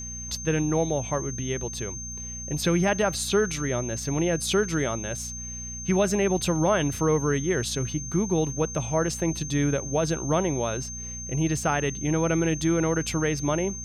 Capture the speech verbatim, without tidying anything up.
than a normal heart would be able to. And so he had to have surgery on this. And when he had surgery on this, he wasn't able to run for over a year. So he Googled what the hardest thing to do that wasn't running was. And he decided, you know what I'm going to do in order to raise money?